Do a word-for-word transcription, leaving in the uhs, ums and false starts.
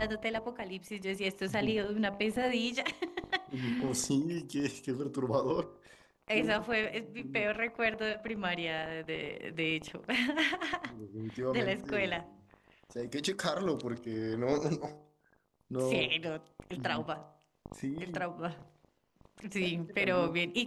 dándote el apocalipsis. Yo decía, esto ha salido de una pesadilla. Pues sí, qué, qué perturbador. Esa fue es mi peor recuerdo de primaria, de, de hecho, de la Definitivamente. escuela. O sea, hay que checarlo porque no, no, no. No. Sí, no, el trauma, el Sí, trauma. hay Sí, que pero checarlo. bien. ¿Y